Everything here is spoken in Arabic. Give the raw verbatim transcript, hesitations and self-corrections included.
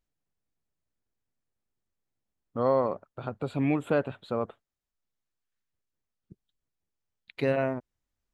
اه حتى سموه الفاتح بسببها.